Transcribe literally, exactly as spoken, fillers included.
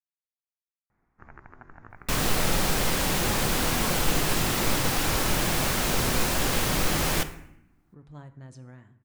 replied Mazarin.